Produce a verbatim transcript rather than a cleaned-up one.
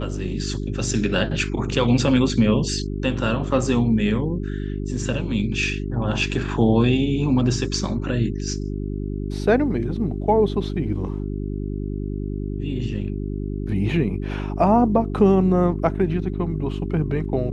fazer isso com facilidade, porque alguns amigos meus tentaram fazer o meu, sinceramente, eu acho que foi uma decepção pra eles. Sério mesmo? Qual é o seu signo? Virgem. Virgem? Ah, bacana. Acredito que eu me dou super bem com